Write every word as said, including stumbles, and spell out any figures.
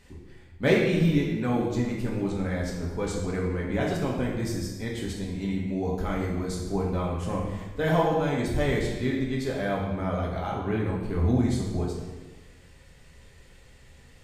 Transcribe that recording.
Maybe he didn't know Jimmy Kimmel was going to ask him the question, whatever it may be. I just don't think this is interesting anymore, Kanye West supporting Donald Trump. That whole thing is past. You did it to get your album out. Like, I really don't care who he supports.